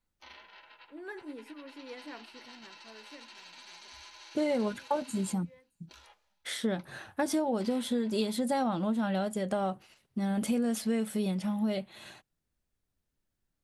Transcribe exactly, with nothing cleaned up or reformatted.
那你是不是也想去看看他的现场演唱会？对，我超级想。是，而且我就是也是在网络上了解到，嗯，Taylor Swift 演唱会